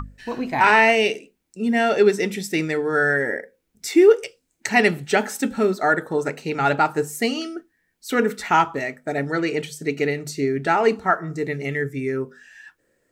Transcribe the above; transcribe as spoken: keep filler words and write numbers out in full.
What we got? I, you know, it was interesting. There were two kind of juxtaposed articles that came out about the same sort of topic that I'm really interested to get into. Dolly Parton did an interview